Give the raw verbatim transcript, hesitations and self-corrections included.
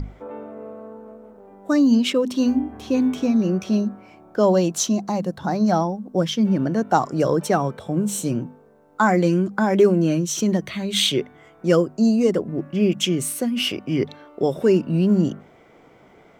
欢迎收听天天聆听，各位亲爱的团友，我是你们的导游，叫同行。二零二六年新的开始，由一月的五日至三十日，我会与你